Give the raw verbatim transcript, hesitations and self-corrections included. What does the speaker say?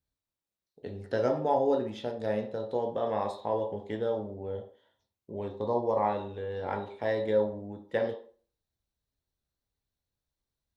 التجمُّع هو اللي بيشجّع، يعني أنت تقعد بقى مع أصحابك وكده و وتدوّر على ال على الحاجة وتعمل